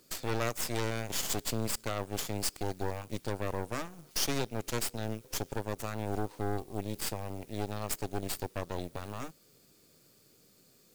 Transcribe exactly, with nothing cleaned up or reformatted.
relacje szczecińska, wyszyńskiego i towarowa przy jednoczesnym przeprowadzaniu ruchu ulicą jedenastego listopada i Bana.